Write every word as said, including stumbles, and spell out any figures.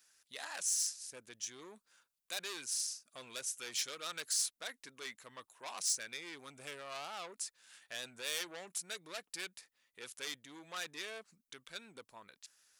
Yes, said the Jew. That is, unless they should unexpectedly come across any when they are out, and they won't neglect it. If they do, my dear, depend upon it.